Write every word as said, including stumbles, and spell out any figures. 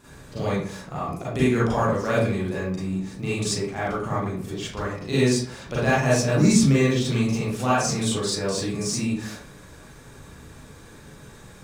point, um, a bigger part of revenue than the namesake Abercrombie and Fitch brand is, but that has at least managed to maintain flat same-store sales, so you can see